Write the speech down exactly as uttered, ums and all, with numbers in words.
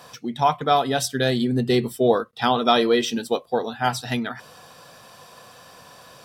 We talked about yesterday, even the day before, talent evaluation is what Portland has to hang their